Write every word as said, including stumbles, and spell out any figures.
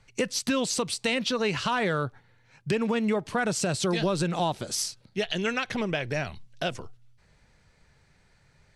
it's still substantially higher than when your predecessor yeah. was in office. Yeah, and they're not coming back down, ever.